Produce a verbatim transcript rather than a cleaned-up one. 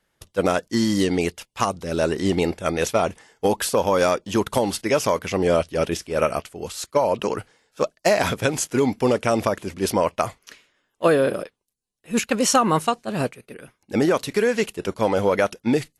i mitt paddel eller i min tennisvärld. Och så har jag gjort konstiga saker som gör att jag riskerar att få skador. Så även strumporna kan faktiskt bli smarta. Oj, oj, oj. Hur ska vi sammanfatta det här tycker du? Nej, men jag tycker det är viktigt att komma ihåg att mycket